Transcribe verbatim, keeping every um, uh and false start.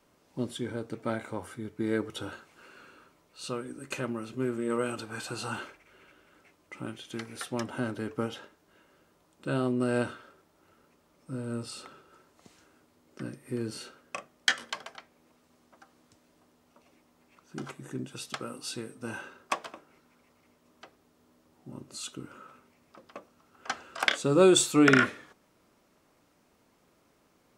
once you had the back off, you'd be able to, sorry the camera's moving around a bit as I'm trying to do this one-handed, but down there, there's, there is, I think you can just about see it there, one screw. So those three